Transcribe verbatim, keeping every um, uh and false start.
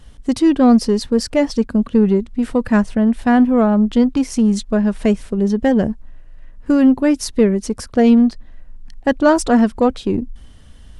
The two dances were scarcely concluded before Catherine found her arm gently seized by her faithful Isabella, who in great spirits exclaimed, "At last I have got you!"